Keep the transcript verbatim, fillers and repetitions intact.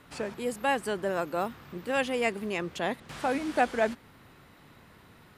Jest bardzo drogo, drożej jak w Niemczech. Choinka prawie